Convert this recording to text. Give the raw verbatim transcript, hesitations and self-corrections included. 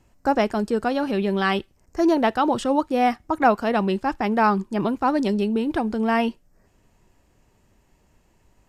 có vẻ còn chưa có dấu hiệu dừng lại. Thế nhưng đã có một số quốc gia bắt đầu khởi động biện pháp phản đòn nhằm ứng phó với những diễn biến trong tương lai.